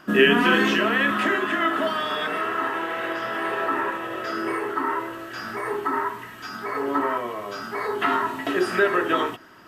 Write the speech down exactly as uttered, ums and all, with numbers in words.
It's a giant cuckoo clock! Oh. It's never done.